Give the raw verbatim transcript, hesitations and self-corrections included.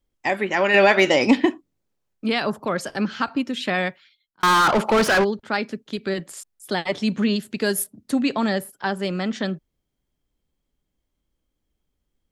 everything. I want to know everything. Yeah, of course. I'm happy to share. Uh, of course, I will try to keep it slightly brief because, to be honest, as I mentioned,